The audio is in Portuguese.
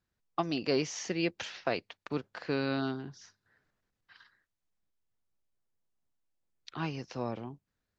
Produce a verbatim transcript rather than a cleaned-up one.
Oh, amiga, isso seria perfeito, porque. Ai, adoro.